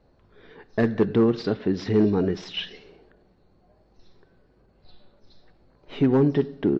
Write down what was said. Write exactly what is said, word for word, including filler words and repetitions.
at the doors of his Zen monastery. He wanted to